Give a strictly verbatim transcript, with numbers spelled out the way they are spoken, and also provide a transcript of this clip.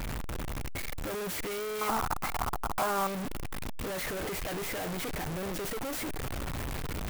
Vamos ver. Ah, eu acho que eu vou testar desse lado de cá. Vamos ver se eu consigo.